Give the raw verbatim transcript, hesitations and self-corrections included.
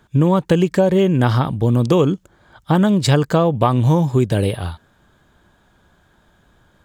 ᱱᱚᱣᱟ ᱛᱟᱹᱞᱤᱠᱟ ᱨᱮ ᱱᱟᱦᱟᱜ ᱵᱚᱱᱚᱫᱚᱞ ᱟᱱᱟᱜ ᱡᱷᱟᱞᱠᱟᱣ ᱵᱟᱝᱦᱚᱸ ᱦᱩᱭ ᱫᱟᱲᱮᱭᱟᱜᱼᱟ ᱾